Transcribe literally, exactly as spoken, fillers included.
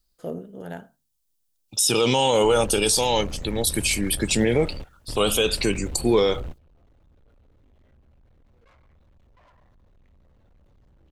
Voilà. C'est vraiment euh, ouais, intéressant euh, justement ce que tu, ce que tu m'évoques sur le fait que du coup, euh,